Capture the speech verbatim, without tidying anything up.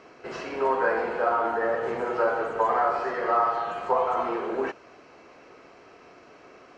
Chino, dahinter an der Innenseite Bonacera vor Amirouge.